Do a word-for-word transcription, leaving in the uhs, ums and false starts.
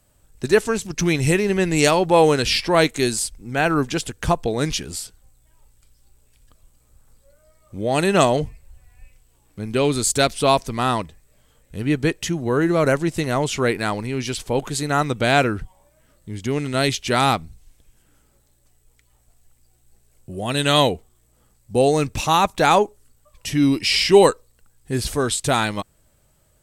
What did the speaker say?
The difference between hitting him in the elbow and a strike is a matter of just a couple inches. one and oh. Mendoza steps off the mound. Maybe a bit too worried about everything else right now when he was just focusing on the batter. He was doing a nice job. one and oh. Bolin popped out to short his first time up.